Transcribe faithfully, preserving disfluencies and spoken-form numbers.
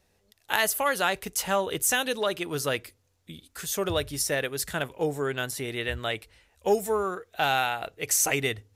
as far as I could tell, it sounded like it was like, sort of like you said, it was kind of over enunciated and like over uh, excited